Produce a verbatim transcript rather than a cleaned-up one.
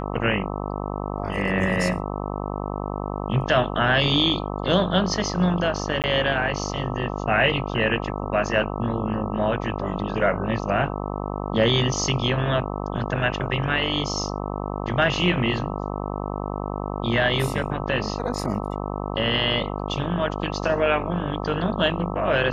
por aí. É... Então, aí, eu, eu não sei se o nome da série era Ice and the Fire, que era, tipo, baseado no, no molde do- dos dragões lá. E aí eles seguiam uma, uma temática bem mais de magia mesmo. E aí o que Sim, acontece? interessante. É, tinha um mod que eles trabalhavam muito, eu não lembro qual era,